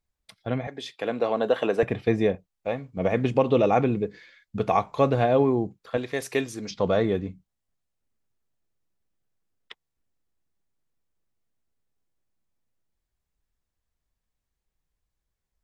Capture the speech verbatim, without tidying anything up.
فانا ما بحبش الكلام ده، وانا داخل اذاكر فيزياء فاهم. ما بحبش برضو الالعاب اللي ب- بتعقدها قوي وبتخلي فيها سكيلز مش طبيعيه دي.